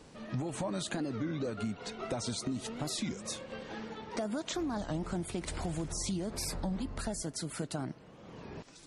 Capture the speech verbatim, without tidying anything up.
Wovon es keine Bilder gibt, das ist nicht passiert. Da wird schon mal ein Konflikt provoziert, um die Presse zu füttern.